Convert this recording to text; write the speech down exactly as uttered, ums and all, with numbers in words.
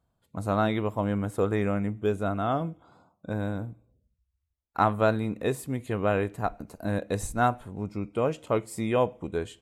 مثلا اگه بخوام یه مثال ایرانی بزنم، اولین اسمی که برای اسنپ وجود داشت تاکسیاب بودش.